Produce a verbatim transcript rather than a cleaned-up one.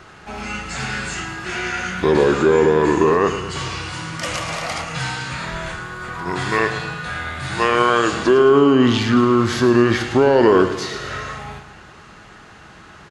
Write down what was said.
that I got out of that. And that, that right there is your finished product.